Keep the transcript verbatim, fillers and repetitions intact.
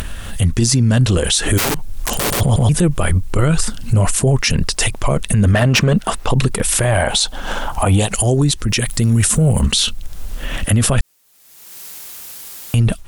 and busy meddlers who, neither by birth nor fortune to take part in the management of public affairs, are yet always projecting reforms. And if I find